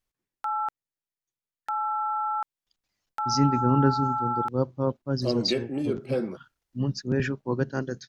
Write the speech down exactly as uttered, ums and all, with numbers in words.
Izindi gahunda z'urugendo rwa Papa zizasubukurwa ku munsi w'ejo kuwa gatandatu